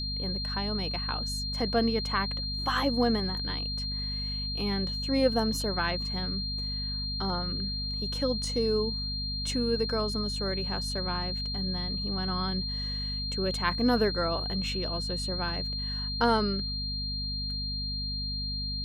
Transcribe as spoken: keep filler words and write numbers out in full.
in the Chi Omega house. Ted Bundy attacked five women that night, and three of them survived him. Um, he killed two. Two of the girls in the sorority house survived, and then he went on to attack another girl, and she also survived. Um,